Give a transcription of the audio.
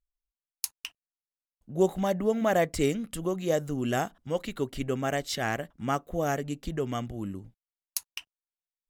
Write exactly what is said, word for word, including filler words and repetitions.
Guok maduong' marateng' tugo gi adhula mokiko kido marachar, makwar gi kido mambulu.